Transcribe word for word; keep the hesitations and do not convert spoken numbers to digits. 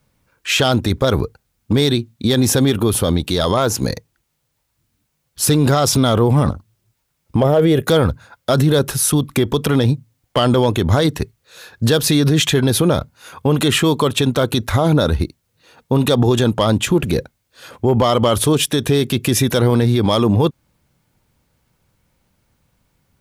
शांति पर्व मेरी यानी समीर गोस्वामी की आवाज में। सिंहासनारोहण। महावीर कर्ण अधिरथ सूत के पुत्र नहीं, पांडवों के भाई थे। जब से युधिष्ठिर ने सुना, उनके शोक और चिंता की थाह न रही। उनका भोजन पान छूट गया। वो बार बार सोचते थे कि किसी तरह उन्हें ये मालूम हो